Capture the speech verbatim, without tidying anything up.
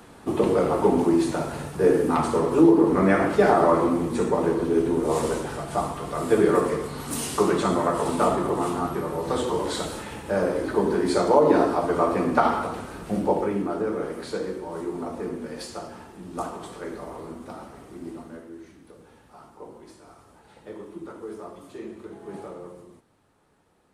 tutto per la conquista del nastro azzurro. Non era chiaro all'inizio quale delle due orde ha fatto, tant'è vero che, come ci hanno raccontato i comandanti la volta scorsa, eh, il conte di Savoia aveva tentato un po' prima del Rex e poi una tempesta l'ha costretto a rallentare, quindi non è riuscito a conquistare. Ecco, tutta questa vicenda, questa